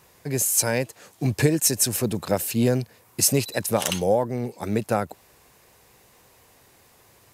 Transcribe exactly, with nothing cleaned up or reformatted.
Tageszeit, um Pilze zu fotografieren, ist nicht etwa am Morgen, am Mittag